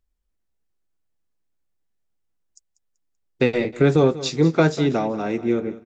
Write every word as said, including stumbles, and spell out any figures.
네, 그래서 지금까지 나온 아이디어를